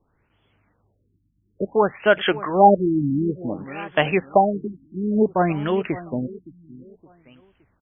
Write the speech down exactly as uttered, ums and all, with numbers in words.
It was such a gradual movement that he found it only by noticing